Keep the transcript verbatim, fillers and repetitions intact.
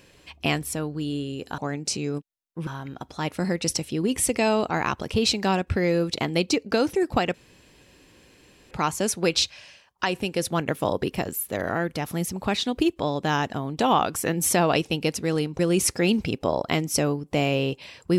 And so we uh, to um, applied for her just a few weeks ago. Our application got approved, and they do go through quite a process, which I think is wonderful because there are definitely some questionable people that own dogs. And so I think it's really, really screen people. And so they, we